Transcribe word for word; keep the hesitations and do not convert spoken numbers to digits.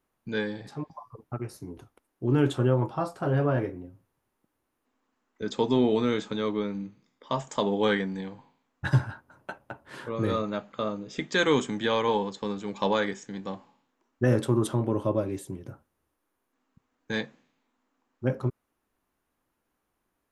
네. 참고하도록 하겠습니다. 오늘 저녁은 파스타를 해봐야겠네요. 네, 저도 오늘 저녁은 파스타 먹어야겠네요. 네. 그러면 약간 식재료 준비하러 저는 좀 가봐야겠습니다. 네, 저도 장 보러 가봐야겠습니다. 네. 네, 그럼